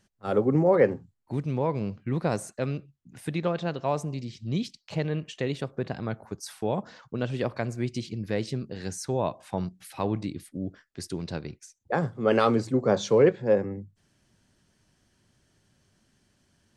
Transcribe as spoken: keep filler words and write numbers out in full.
Hallo, guten Morgen. Guten Morgen, Lukas. Ähm, für die Leute da draußen, die dich nicht kennen, stell dich doch bitte einmal kurz vor und natürlich auch ganz wichtig, in welchem Ressort vom V D F U bist du unterwegs? Ja, mein Name ist Lukas Scholb. Ähm,